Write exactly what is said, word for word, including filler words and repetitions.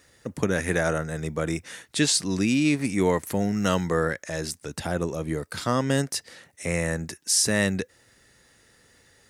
put a hit out on anybody. Just leave your phone number as the title of your comment and send